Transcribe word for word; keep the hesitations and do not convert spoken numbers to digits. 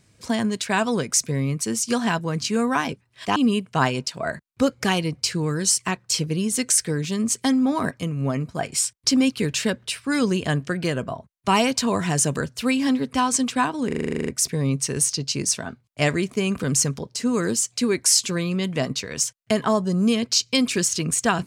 Plan the travel experiences you'll have once you arrive. That you need Viator. Book guided tours, activities, excursions, and more in one place to make your trip truly unforgettable. Viator has over three hundred thousand travel experiences to choose from. Everything from simple tours to extreme adventures and all the niche, interesting stuff